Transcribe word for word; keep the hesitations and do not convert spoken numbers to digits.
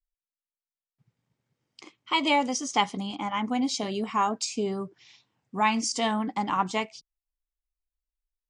Hi there, this is Stephanie, and I'm going to show you how to rhinestone an object